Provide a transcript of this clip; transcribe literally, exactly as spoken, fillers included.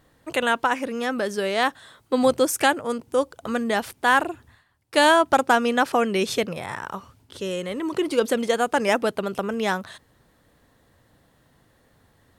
kenapa akhirnya Mbak Zoya memutuskan untuk mendaftar ke Pertamina Foundation ya. Oke, nah ini mungkin juga bisa menjadi catatan ya buat teman-teman yang